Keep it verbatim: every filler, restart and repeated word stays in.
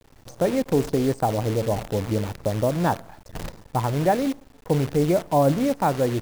روستای توسعه سواحل راهبردی مکران را ندارد و همین دلیل کمیته عالی فضای